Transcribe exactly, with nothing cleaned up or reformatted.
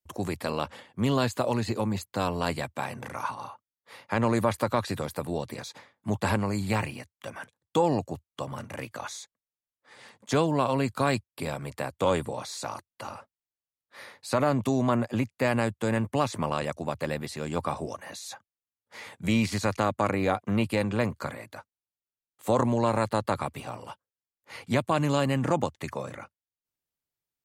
kuvitella, millaista olisi omistaa läjäpäin rahaa. Hän oli vasta kaksitoistavuotias, mutta hän oli järjettömän, tolkuttoman rikas. Joella oli kaikkea, mitä toivoa saattaa. Sadan tuuman litteänäyttöinen plasmalaajakuvatelevisio joka huoneessa. viisisataa paria Niken lenkkareita. Formularata takapihalla. Japanilainen robottikoira.